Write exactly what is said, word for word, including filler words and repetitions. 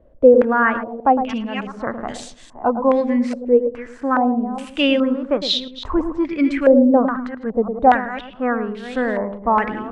They lie fighting on the surface, a golden streaked, slimy, scaly fish twisted into a knot with a dark, hairy, furred body.